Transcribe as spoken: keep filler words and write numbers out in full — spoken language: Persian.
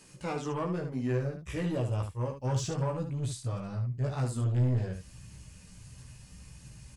تجربه من میگه خیلی از افراد عاشقانه دوست دارن یه عضله